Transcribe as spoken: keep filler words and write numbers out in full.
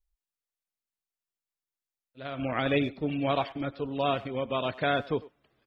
السلام عليكم ورحمة الله وبركاته.